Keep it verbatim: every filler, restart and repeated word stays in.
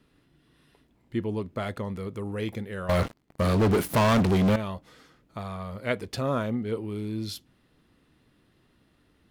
People look back on the, the Reagan era uh, a little bit fondly now. Uh, at the time, it was